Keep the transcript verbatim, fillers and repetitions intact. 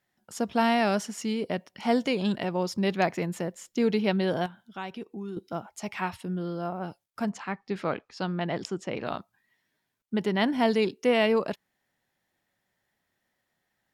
Så plejer jeg også at sige, at halvdelen af vores netværksindsats, det er jo det her med at række ud og tage kaffemøder og kontakte folk, som man altid taler om. Men den anden halvdel, det er jo at